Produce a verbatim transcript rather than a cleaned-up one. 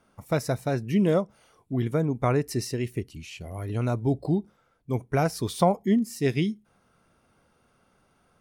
un face-à-face d'une heure où il va nous parler de ses séries fétiches. Alors, il y en a beaucoup, donc place aux cent une séries.